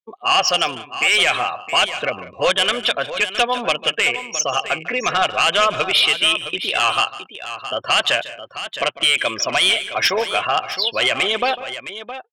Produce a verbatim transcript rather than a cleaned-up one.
आसनं पेयः पात्रं भोजनं च अत्युत्तमं वर्तते सः अग्रिमः राजा भविष्यति इति आह। तथा च प्रत्येकं समये अशोकः स्वयमेव